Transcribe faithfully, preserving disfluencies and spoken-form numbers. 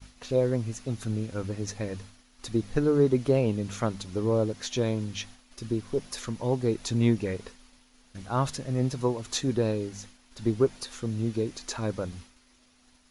clearing his infamy over his head, to be pilloried again in front of the Royal Exchange, to be whipped from Aldgate to Newgate, and after an interval of two days to be whipped from Newgate to Tyburn.